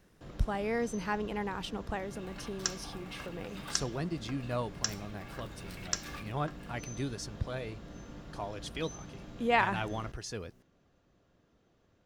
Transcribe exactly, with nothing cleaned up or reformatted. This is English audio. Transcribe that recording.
Players and having international players on the team was huge for me. So when did you know, playing on that club team, like, you know what, I can do this and play college field hockey? Yeah. And I want to pursue it.